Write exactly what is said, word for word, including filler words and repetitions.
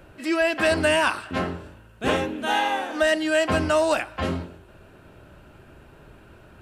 If you ain't been there, been there, man, you ain't been nowhere.